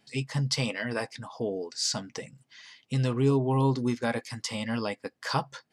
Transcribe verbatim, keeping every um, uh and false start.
a container that can hold something. In the real world, we've got a container like a cup